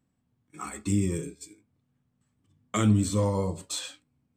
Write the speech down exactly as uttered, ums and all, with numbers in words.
and ideas and unresolved